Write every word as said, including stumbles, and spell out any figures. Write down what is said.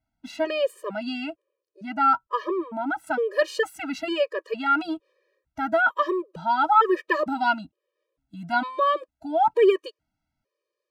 क्षणे समये यदा अहं मम सङ्घर्षस्य विषये कथयामि तदा अहं भावाविष्टः भवामि। इदं मां कोपयति।